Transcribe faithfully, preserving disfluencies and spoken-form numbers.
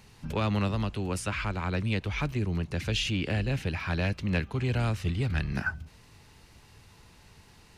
ومنظمة الصحة العالمية تحذر من تفشي آلاف الحالات من الكوليرا في اليمن.